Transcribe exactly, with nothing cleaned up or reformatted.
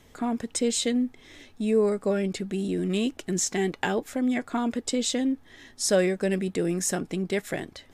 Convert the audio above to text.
competition, you're going to be unique and stand out from your competition, so you're going to be doing something different.